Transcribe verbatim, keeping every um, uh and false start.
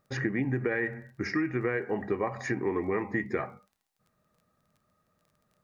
fleske wyn erbij, beslute wy om te wachtsjen oan in moarn tiid ta.